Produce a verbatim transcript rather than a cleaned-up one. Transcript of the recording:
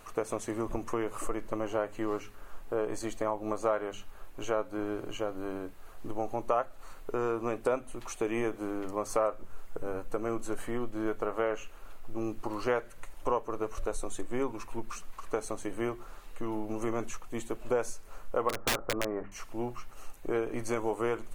proteção civil, como foi referido também já aqui hoje, existem algumas áreas já de, já de, de bom contacto. No entanto, gostaria de lançar também o desafio de, através de um projeto próprio da proteção civil, dos clubes de proteção civil, que o movimento escotista pudesse abarcar também estes clubes e desenvolver